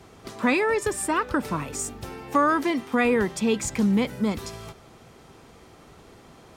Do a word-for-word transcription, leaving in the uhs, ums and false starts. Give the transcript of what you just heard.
Prayer is a sacrifice. Fervent prayer takes commitment.